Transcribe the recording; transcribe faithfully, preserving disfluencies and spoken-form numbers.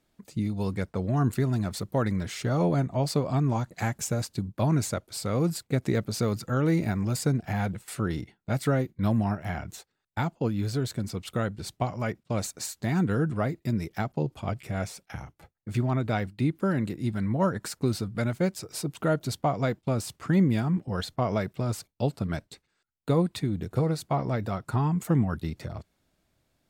You will get the warm feeling of supporting the show and also unlock access to bonus episodes, get the episodes early, and listen ad-free. That's right, no more ads. Apple users can subscribe to Spotlight Plus Standard right in the Apple Podcasts app. If you want to dive deeper and get even more exclusive benefits, subscribe to Spotlight Plus Premium or Spotlight Plus Ultimate. Go to dakota spotlight dot com for more details.